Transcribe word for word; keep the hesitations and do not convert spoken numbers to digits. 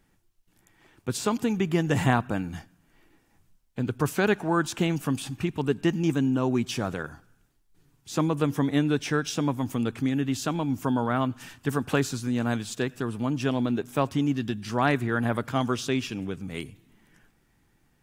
But something began to happen, and the prophetic words came from some people that didn't even know each other. Some of them from in the church, some of them from the community, some of them from around different places in the United States. There was one gentleman that felt he needed to drive here and have a conversation with me.